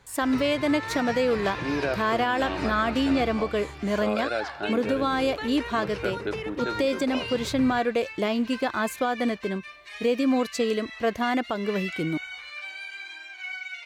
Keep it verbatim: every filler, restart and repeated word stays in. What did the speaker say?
സംവേദനക്ഷമതയുള്ള ധാരാളം നാഡീഞരമ്പുകൾ നിറഞ്ഞ മൃദുവായ ഈ ഭാഗത്തെ ഉത്തേജനം പുരുഷന്മാരുടെ ലൈംഗിക ആസ്വാദനത്തിനും രതിമൂർച്ചയിലും പ്രധാന പങ്ക് വഹിക്കുന്നു.